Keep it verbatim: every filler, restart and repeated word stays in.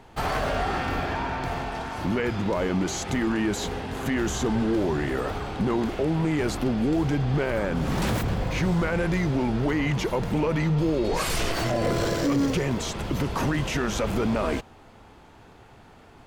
Led by a mysterious, fearsome warrior known only as the Warded Man, humanity will wage a bloody war against the creatures of the night.